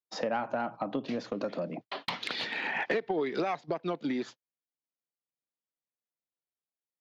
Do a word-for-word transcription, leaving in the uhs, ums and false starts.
serata a tutti gli ascoltatori. E poi, last but not least,